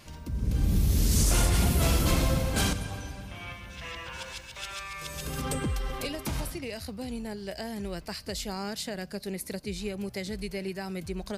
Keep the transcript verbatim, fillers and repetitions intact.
إلى أخبارنا الآن، وتحت شعار شراكة استراتيجية متجددة لدعم الديمقراطية